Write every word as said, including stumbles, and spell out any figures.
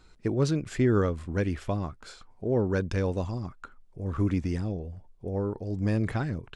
It wasn't fear of Reddy Fox, or Redtail the Hawk, or Hooty the Owl, or Old Man Coyote.